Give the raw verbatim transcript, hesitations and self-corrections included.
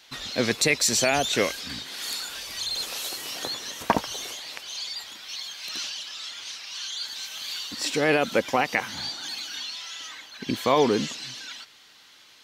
of a Texas Hardshot. Straight up the clacker. He folded.